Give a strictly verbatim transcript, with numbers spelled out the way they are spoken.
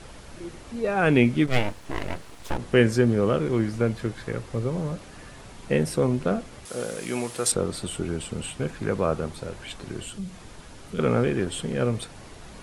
Yani gibi çok benzemiyorlar. O yüzden çok şey yapmadım ama en sonunda e, yumurta sarısı sürüyorsun üstüne. File badem serpiştiriyorsun. Fırına veriyorsun. Yarım saat.